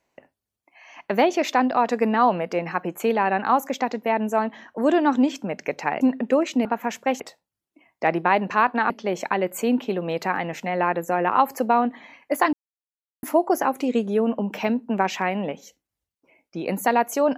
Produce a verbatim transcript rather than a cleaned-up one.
Welche Standorte genau mit den H P C-Ladern ausgestattet werden sollen, wurde noch nicht mitgeteilt. Durchschnitt aber verspricht. Da die beiden Partner eigentlich alle zehn Kilometer eine Schnellladesäule aufzubauen, ist ein Fokus auf die Region um Kempten wahrscheinlich. Die Installation